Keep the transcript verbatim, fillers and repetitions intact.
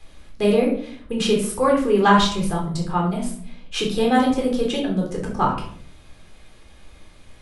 Later, when she had scornfully lashed herself into calmness, she came out into the kitchen and looked at the clock.